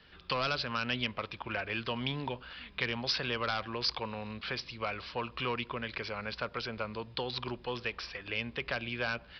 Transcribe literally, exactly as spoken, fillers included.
Toda la semana y en particular el domingo queremos celebrarlos con un festival folclórico en el que se van a estar presentando dos grupos de excelente calidad